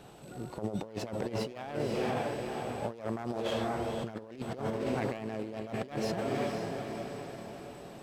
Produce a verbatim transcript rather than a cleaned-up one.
Como puedes apreciar, hoy armamos un arbolito acá en Navidad en la plaza.